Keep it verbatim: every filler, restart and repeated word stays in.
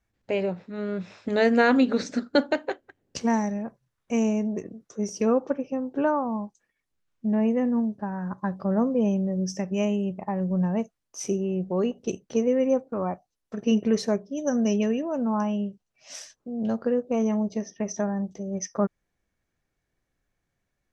pero mm, no es nada a mi gusto. Claro. Eh, d- pues yo, por ejemplo, no he ido nunca a Colombia y me gustaría ir alguna vez. Si voy, ¿qué, qué debería probar? Porque incluso aquí donde yo vivo no hay, no creo que haya muchos restaurantes colombianos.